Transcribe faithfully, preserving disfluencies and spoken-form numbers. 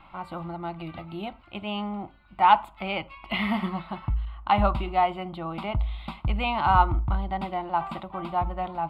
Masuk lagi lagi. I think that's it. I hope you guys enjoyed it. I think um, makita na dan lagsa to kuri dan dan lag